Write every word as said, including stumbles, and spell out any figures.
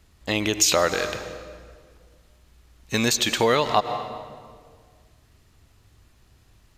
and get started. In this tutorial, I'll